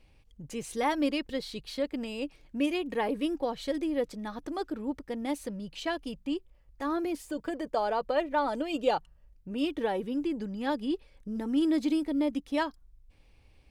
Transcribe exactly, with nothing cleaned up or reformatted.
जिसलै मेरे प्रशिक्षक ने मेरे ड्राइविंग कौशल दी रचनात्मक रूप कन्नै समीक्षा कीती तां में सुखद तौरा पर र्हान होई गेआ। में ड्राइविंग दी दुनिया गी नमीं नजरें कन्नै दिक्खेआ।